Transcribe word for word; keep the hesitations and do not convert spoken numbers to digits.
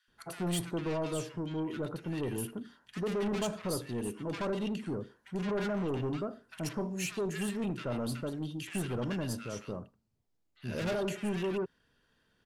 Aslında doğalgaz, su, bu yakıtını veriyorsun. Bir de demirbaş parası veriyorsun. O para birikiyor. Bir problem olduğunda hani çok büyük şey cüzi miktarlar. Mesela iki yüz lira mı ne mesela şu an? Her ay iki yüz veriyorsun.